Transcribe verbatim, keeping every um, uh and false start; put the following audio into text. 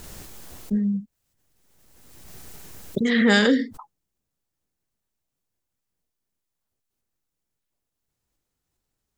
Hum. Aham.